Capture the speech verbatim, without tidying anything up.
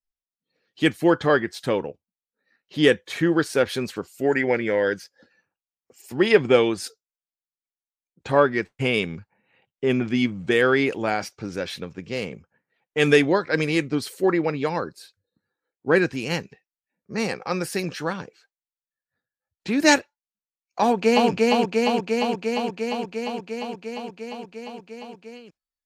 He had four targets total. He had two receptions for forty-one yards. Three of those targets came in the very last possession of the game. And they worked. I mean, he had those forty-one yards right at the end. Man, on the same drive. Do that all game, all game, all game, all game, all game, all game, all game, all game, all game, all game.